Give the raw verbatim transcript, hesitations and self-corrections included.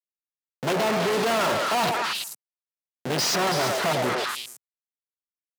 Madame Baudin, ah, les sons d'un fardeau.